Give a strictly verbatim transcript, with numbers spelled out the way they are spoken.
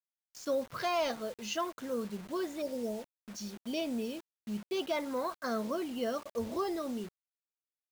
Son frère Jean-Claude Bozérian, dit l'aîné, fut également un relieur renommé.